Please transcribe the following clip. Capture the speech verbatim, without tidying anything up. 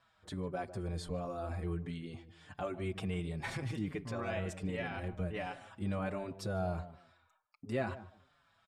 to go back to Venezuela, it would be, I would be a Canadian. You could tell right. I was Canadian, yeah. right? But, yeah. you know, I don't, uh, yeah.